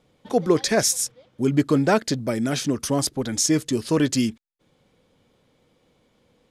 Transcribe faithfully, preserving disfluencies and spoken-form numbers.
Blow tests will be conducted by National Transport and Safety Authority